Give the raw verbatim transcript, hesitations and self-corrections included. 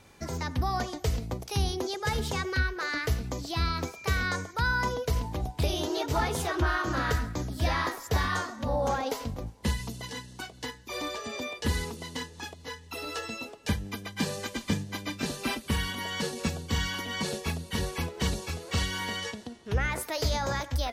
С тобой, ты не бойся, мама, я с тобой. Ты не бойся, мама, я с тобой. Настояла кет.